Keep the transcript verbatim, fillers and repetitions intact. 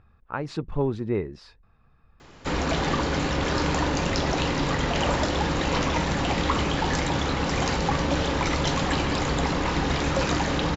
I suppose it is.